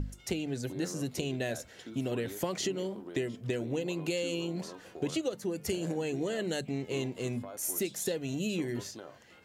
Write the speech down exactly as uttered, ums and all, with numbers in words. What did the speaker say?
team is a, this is a team that's, you know, they're functional, they're they're winning games. But you go to a team who ain't won nothing in, in six, seven years,